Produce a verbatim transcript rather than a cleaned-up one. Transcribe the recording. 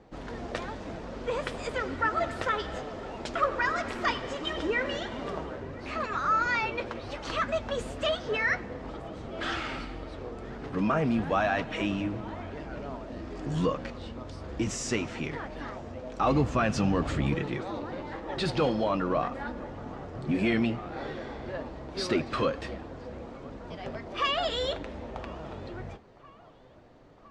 This is a relic site! A relic site! Did you hear me? Come on! You can't make me stay here! Remind me why I pay you? Look, it's safe here. I'll go find some work for you to do. Just don't wander off. You hear me? Stay put.